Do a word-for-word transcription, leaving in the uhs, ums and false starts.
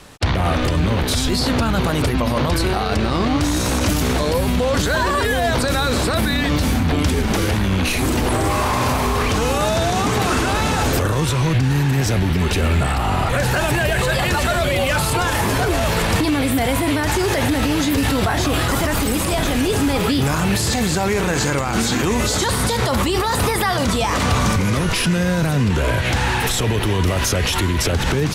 Táto noc. Vy ste pána pani tri pohornovci? Áno. O Bože, nie, chce nás zabiť. Bude pre nich rozhodne nezabudnutelná. Presta na mňa, jak sa viem, čo robím, jasné? Nemali sme rezerváciu, tak sme využili tú vašu. A teraz si myslia, že my sme vy. Nám ste vzali rezerváciu? Čo ste to vy vlastne za ľudia? Nočné rande. V sobotu o dvadsať štyridsaťpäť